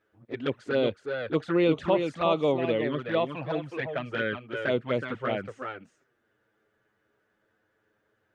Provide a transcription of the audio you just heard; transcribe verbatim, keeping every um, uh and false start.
It looks uh, looks, uh, looks a real looks tough real slog over there. You must be awful homesick on the, on the southwest of France. France.